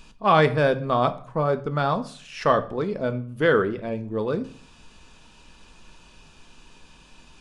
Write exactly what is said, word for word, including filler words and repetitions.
"I had not," cried the Mouse, sharply and very angrily.